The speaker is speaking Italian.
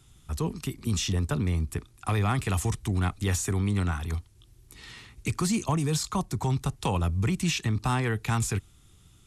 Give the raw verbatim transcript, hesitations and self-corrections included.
che incidentalmente aveva anche la fortuna di essere un milionario. E così Oliver Scott contattò la British Empire Cancer